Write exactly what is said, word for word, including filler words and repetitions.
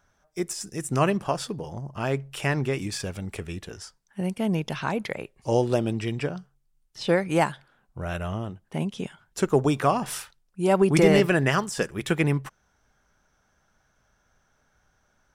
It's it's not impossible. I can get you seven Kavitas. I think I need to hydrate. All lemon ginger? Sure, yeah. Right on. Thank you. Took a week off. Yeah, we, we did. We didn't even announce it. We took an imp-